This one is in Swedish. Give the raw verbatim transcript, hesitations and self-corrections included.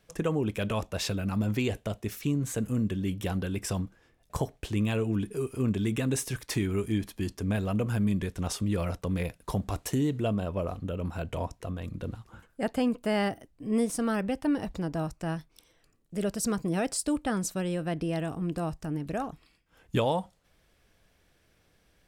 till de olika datakällorna men veta att det finns en underliggande liksom kopplingar och underliggande struktur och utbyte mellan de här myndigheterna som gör att de är kompatibla med varandra, de här datamängderna. Jag tänkte, ni som arbetar med öppna data, det låter som att ni har ett stort ansvar i att värdera om datan är bra. Ja.